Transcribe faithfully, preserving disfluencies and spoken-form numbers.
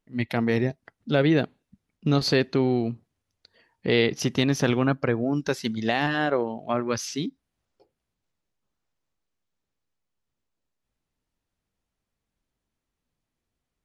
Me cambiaría la vida. No sé, tú, eh, si tienes alguna pregunta similar o, o algo así.